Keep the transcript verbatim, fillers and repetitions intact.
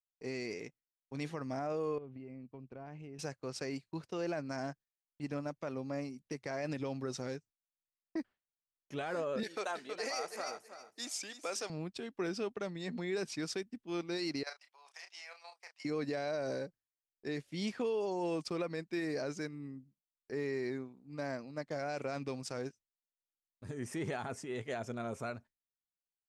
eh, uniformado, bien con traje, esas cosas, y justo de la nada viene una paloma y te caga en el hombro, ¿sabes? Claro, Digo, también pasa. y sí, pasa mucho y por eso para mí es muy gracioso y tipo le diría, tipo, ¿ustedes tienen un objetivo ya eh, fijo o solamente hacen eh, una, una cagada random, ¿sabes? Y sí, así es que hacen al azar.